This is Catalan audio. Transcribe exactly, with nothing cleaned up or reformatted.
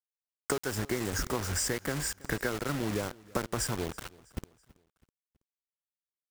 totes aquelles coses seques que cal remullar per passar boca.